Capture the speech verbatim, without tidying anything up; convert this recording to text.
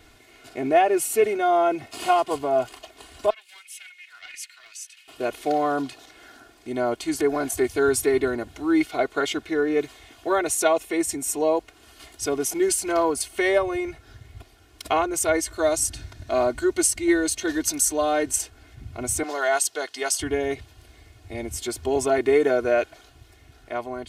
And that is sitting on top of a about a one centimeter ice crust that formed, you know, Tuesday, Wednesday, Thursday during a brief high pressure period. We're on a south facing slope, so this new snow is failing on this ice crust. A group of skiers triggered some slides on a similar aspect yesterday, and it's just bullseye data that avalanche